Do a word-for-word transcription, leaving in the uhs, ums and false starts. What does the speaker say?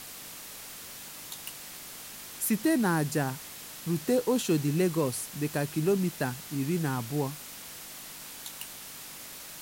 Site n'Aja rute Oshodi Lagos dịka kilomita iri na abụọ.